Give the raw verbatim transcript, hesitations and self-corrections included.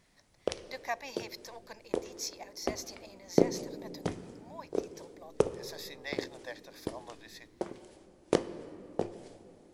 De K P heeft ook een editie uit zestien eenenzestig met een mooi titelblad. In zestien negenendertig veranderde de